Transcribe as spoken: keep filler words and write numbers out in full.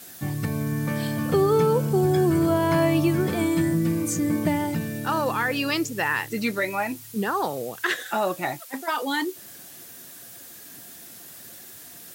Ooh, are you into that? Oh, are you into that? Did you bring one? No. Oh, okay. I brought one.